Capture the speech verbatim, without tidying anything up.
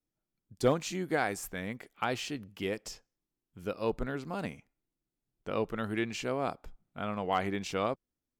don't you guys think I should get the opener's money? The opener who didn't show up. I don't know why he didn't show up.